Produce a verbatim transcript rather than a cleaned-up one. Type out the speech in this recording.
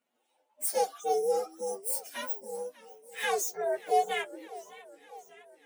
چهرهی هیچ کسی پژمرده نبود.